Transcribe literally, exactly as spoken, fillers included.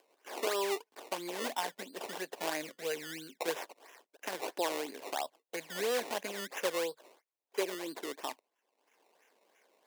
So, for me, I think this is a time where you just kind of spoil yourself. If you're having trouble getting into a topic,